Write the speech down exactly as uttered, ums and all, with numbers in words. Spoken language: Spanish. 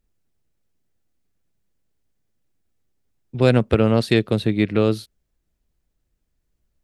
Bueno, pero no, si de conseguirlos